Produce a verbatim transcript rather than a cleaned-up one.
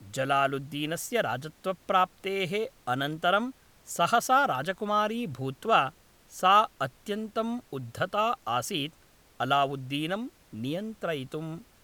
जलालुद्दीनस्य राजत्वप्राप्तेः अनन्तरं सहसा राजकुमारी भूत्वा, सा अत्यन्तम् उद्धता आसीत् अलावुद्दीनं नियन्त्रयितुम्।